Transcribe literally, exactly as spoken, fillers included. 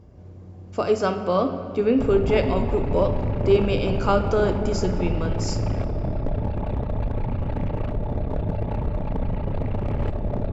For example, during project or group work, they may encounter disagreements.